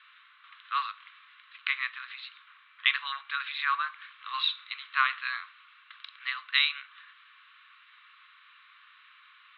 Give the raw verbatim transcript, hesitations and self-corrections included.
Dat was het. Ik keek naar de televisie. Het enige wat we op televisie hadden, dat was in die tijd uh, Nederland één.